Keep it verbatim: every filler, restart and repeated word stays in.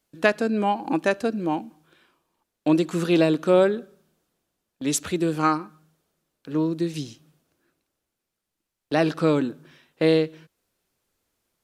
tâtonnement en tâtonnement, on découvrit l'alcool, l'esprit de vin, l'eau de vie. L'alcool est